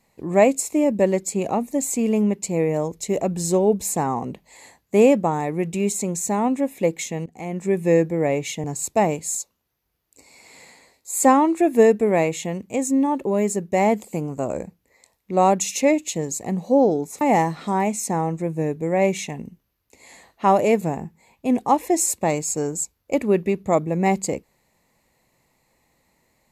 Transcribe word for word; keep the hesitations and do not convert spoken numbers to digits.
rates the ability of the ceiling material to absorb sound, thereby reducing sound reflection and reverberation in a space. Sound reverberation is not always a bad thing, though. Large churches and halls require high sound reverberation. However, in office spaces, it would be problematic.